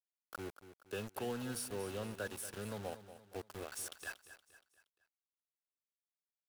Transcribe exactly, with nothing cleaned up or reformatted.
電光ニュースを読んだりするのも僕は好きだ。